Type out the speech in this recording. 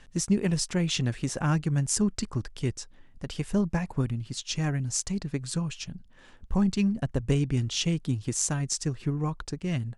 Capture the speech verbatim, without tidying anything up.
This new illustration of his argument so tickled Kit that he fell backward in his chair in a state of exhaustion. Pointing at the baby and shaking his sides till he rocked again.